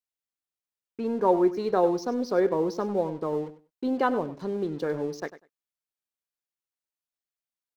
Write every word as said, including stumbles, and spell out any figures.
邊個會知道深水埗深旺道邊間雲吞麵最好食？